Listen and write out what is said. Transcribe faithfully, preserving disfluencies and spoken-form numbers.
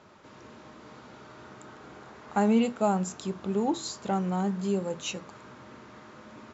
американский плюс страна девочек